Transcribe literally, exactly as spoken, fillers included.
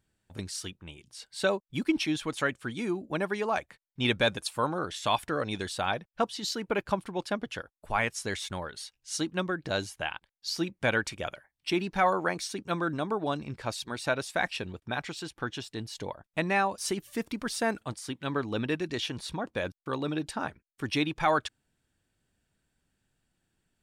sleep needs. So you can choose what's right for you whenever you like. Need a bed that's firmer or softer on either side? Helps you sleep at a comfortable temperature. Quiets their snores. Sleep Number does that. Sleep better together. J D Power ranks Sleep Number number one in customer satisfaction with mattresses purchased in-store. And now, save fifty percent on Sleep Number limited edition smart beds for a limited time. For J D Power... T-